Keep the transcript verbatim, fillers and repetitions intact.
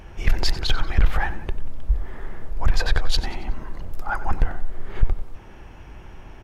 He even seems to have made a friend. What is this ghost's name, I wonder?